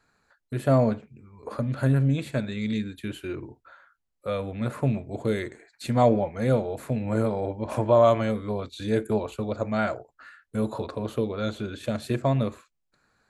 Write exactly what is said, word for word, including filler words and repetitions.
就像我很很很明显的一个例子就是，呃，我们的父母不会，起码我没有，我父母没有，我我爸妈没有给我直接给我说过他们爱我，没有口头说过。但是像西方的父